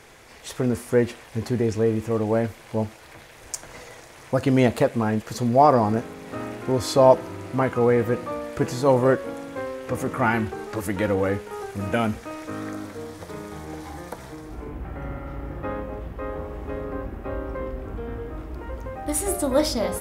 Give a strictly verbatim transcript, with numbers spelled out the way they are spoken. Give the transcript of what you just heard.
Just put it in the fridge, and two days later you throw it away. Well, lucky me, I kept mine. Put some water on it, a little salt, microwave it, put this over it. Perfect crime, perfect getaway. We're done. This is delicious.